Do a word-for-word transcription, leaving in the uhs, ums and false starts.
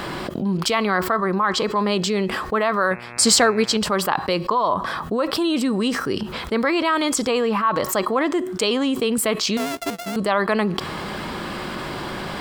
January, February, March, April, May, June, whatever, to start reaching towards that big goal. What can you do weekly? Then break it down into daily habits. Like, what are the daily things that you do that are going to